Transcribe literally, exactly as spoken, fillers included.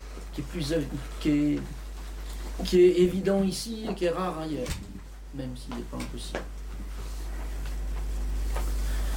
qui est plus qui est, qui est évident ici et qui est rare ailleurs, même s'il n'est pas impossible.